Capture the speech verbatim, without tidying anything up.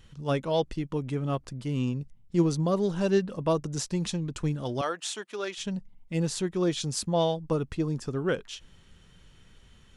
Like all people given up to gain, he was muddle-headed about the distinction between a large circulation and a circulation small but appealing to the rich.